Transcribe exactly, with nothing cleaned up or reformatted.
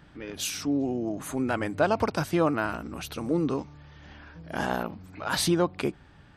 Su fundamental aportación a nuestro mundo uh, ha sido que